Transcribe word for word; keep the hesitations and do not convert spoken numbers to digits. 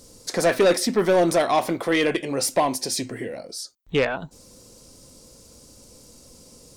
Because I feel like supervillains are often created in response to superheroes. Yeah.